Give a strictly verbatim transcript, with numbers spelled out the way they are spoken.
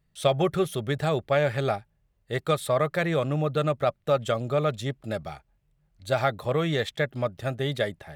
ସବୁଠୁ ସୁବିଧା ଉପାୟ ହେଲା ଏକ ସରକାରୀ ଅନୁମୋଦନ ପ୍ରାପ୍ତ ଜଙ୍ଗଲ ଜିପ୍ ନେବା, ଯାହା ଘରୋଇ ଏଷ୍ଟେଟ୍ ମଧ୍ୟ ଦେଇ ଯାଇଥାଏ ।